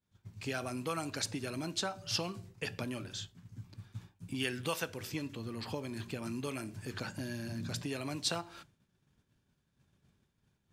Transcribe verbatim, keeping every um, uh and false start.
que abandonan Castilla-La Mancha son españoles. Y el doce por ciento de los jóvenes que abandonan Castilla-La Mancha